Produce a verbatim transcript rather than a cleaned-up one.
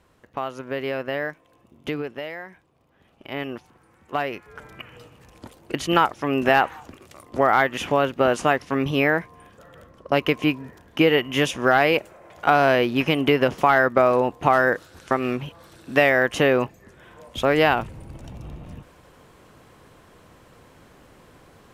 Pause the video there, do it there, and like, it's not from that where I just was, but it's like from here. Like if you get it just right, uh, you can do the fire bow part from there too. So yeah.